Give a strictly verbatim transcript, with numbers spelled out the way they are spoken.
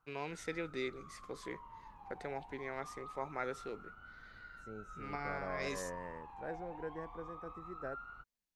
O nome seria o dele, se fosse pra ter uma opinião assim formada sobre. Sim, sim, cara. Mas É... Traz uma grande representatividade.